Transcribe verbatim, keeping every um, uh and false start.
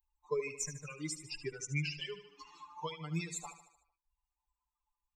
koji centralistički razmišljaju, kojima nije stalo.